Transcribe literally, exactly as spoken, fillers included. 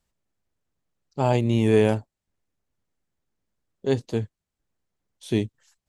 Ay, ni idea. Este, sí.